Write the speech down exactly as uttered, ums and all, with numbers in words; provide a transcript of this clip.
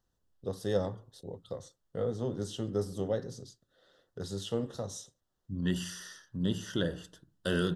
Sagst du, ja, ist aber krass. Ja, so, das ist schon, das ist, so weit ist es. Das ist schon krass. Nicht, nicht schlecht. Also